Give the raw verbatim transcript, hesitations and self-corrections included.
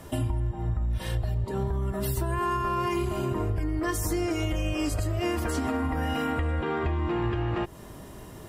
I don't wanna fight in the cities drifting away.